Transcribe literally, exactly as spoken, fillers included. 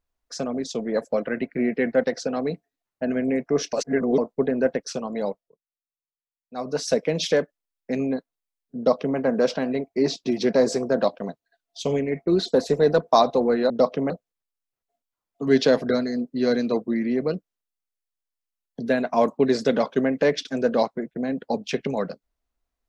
taxonomy. So we have already created the taxonomy, and we need to store the output in the taxonomy output. Now the second step in document understanding is digitizing the document. So we need to specify the path over your document, which I've done in here in the variable. Then output is the document text and the document object model.